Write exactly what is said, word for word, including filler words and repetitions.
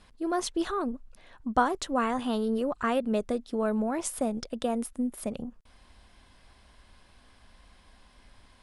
you must be hung. But while hanging you, I admit that you are more sinned against than sinning.